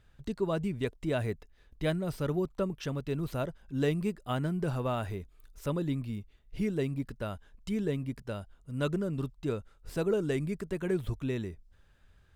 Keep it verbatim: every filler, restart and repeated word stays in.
भौतिकवादी व्यक्ती आहेत, त्यांना सर्वोत्तम क्षमतेनुसार लैंगिक आनंद हवा आहे, समलिंगी, ही लैंगिकता, ती लैंगिकता, नग्न नृत्य, सगळं लैंगिकतेकडे झुकलेले.